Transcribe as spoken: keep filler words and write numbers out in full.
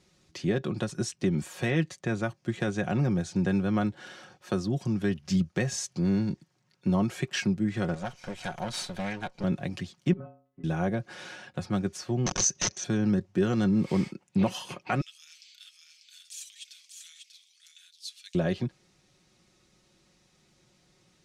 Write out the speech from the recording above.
Und das ist dem Feld der Sachbücher sehr angemessen, denn wenn man versuchen will, die besten Non-Fiction-Bücher oder Sachbücher auszuwählen, hat man eigentlich immer die Lage, dass man gezwungen ist, Äpfel mit Birnen und noch andere Früchte zu vergleichen.